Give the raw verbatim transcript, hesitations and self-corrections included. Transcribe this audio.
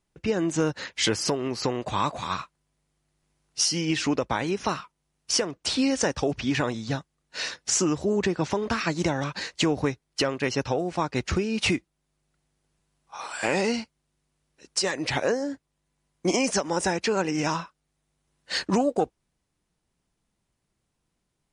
辫子是松松垮垮，稀疏的白发像贴在头皮上一样，似乎这个风大一点啊，就会将这些头发给吹去。哎，剑臣，你怎么在这里呀？如果